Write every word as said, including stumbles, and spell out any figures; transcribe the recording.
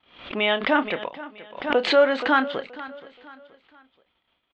me uncomfortable, but so does conflict.